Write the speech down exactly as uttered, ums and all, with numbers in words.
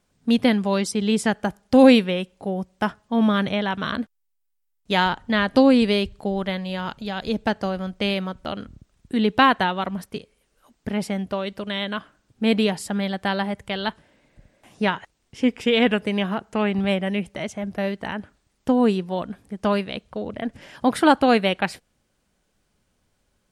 miten voisi lisätä toiveikkuutta omaan elämään. Ja nämä toiveikkuuden ja, ja epätoivon teemat on ylipäätään varmasti presentoituneena mediassa meillä tällä hetkellä. Ja siksi ehdotin ja toin meidän yhteiseen pöytään toivon ja toiveikkuuden. Onko sulla toiveikas